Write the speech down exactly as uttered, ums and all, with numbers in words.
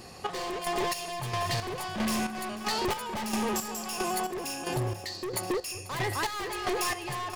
अरे सारी मरिया